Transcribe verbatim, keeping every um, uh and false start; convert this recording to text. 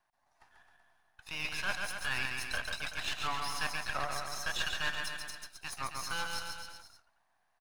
The exact date that the original Sega cast session ended is not certain.